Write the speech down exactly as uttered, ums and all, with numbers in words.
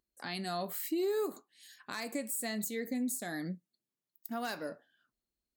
I know, phew, I could sense your concern. However,